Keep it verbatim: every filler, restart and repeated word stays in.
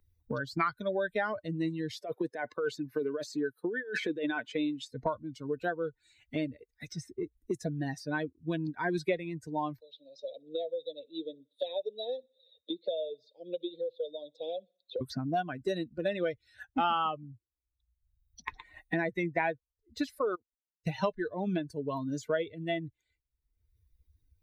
where it's not going to work out, and then you're stuck with that person for the rest of your career should they not change departments or whichever. And I just, it, it's a mess. And I, when I was getting into law enforcement, I said, I'm never going to even fathom that because I'm going to be here for a long time. Jokes on them. I didn't. But anyway, um, and I think that just for, to help your own mental wellness, right? And then